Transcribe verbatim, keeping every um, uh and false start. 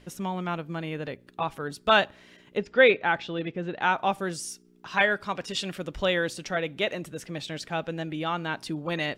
the small amount of money that it offers. But it's great, actually, because it offers higher competition for the players to try to get into this Commissioner's Cup, and then beyond that to win it.